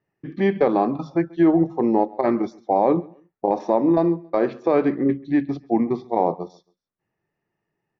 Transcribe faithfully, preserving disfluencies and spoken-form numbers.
Mitglied der Landesregierung von Nordrhein-Westfalen war Samland gleichzeitig Mitglied des Bundesrates.